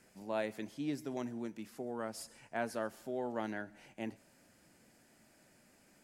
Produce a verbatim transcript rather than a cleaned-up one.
life, and he is the one who went before us as our forerunner, and